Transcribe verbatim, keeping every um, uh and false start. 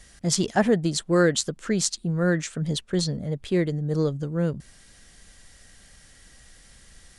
As he uttered these words, the priest emerged from his prison and appeared in the middle of the room.